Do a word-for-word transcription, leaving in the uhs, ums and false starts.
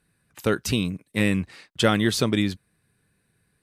thirteen. And John, you're somebody who's